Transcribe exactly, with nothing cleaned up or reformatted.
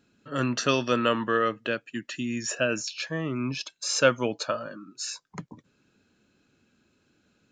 until the number of deputies has changed several times.